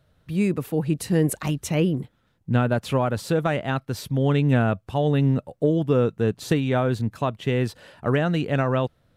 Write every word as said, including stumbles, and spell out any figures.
debut before he turns eighteen. No, that's right. A survey out this morning uh, polling all the, the C E Os and club chairs around the N R L